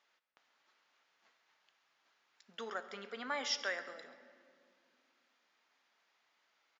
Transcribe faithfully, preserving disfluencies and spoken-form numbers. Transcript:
Дура, ты не понимаешь, что я говорю?